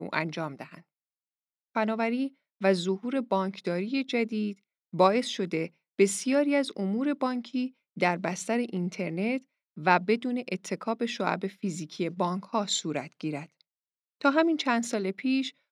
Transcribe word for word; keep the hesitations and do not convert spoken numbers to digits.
او انجام دهند. فناوری و ظهور بانکداری جدید باعث شده بسیاری از امور بانکی در بستر اینترنت و بدون اتکا به شعب فیزیکی بانک‌ها صورت گیرد. تا همین چند سال پیش